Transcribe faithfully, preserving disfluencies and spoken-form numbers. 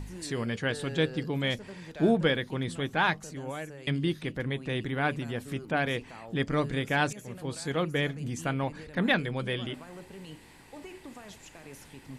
cioè soggetti come Uber con i suoi taxi o Airbnb che permette ai privati di affittare le proprie case come fossero alberghi, stanno cambiando i modelli.